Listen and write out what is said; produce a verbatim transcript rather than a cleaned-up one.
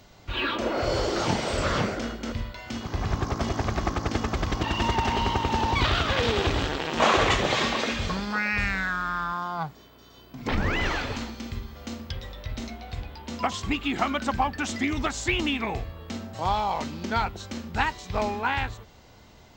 The sneaky hermit's about to steal the sea needle! Oh, nuts! That's the last